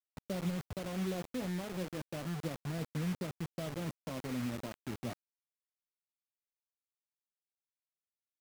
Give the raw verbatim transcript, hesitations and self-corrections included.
Karanlıkta onlar vəziyyətlərini düzəltmək üçün casuslardan istifadə etməyə başlayacaq.